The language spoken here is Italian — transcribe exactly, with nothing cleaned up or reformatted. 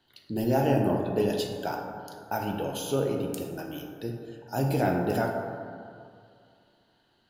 Nell'area nord della città, a ridosso ed internamente al grande raccordo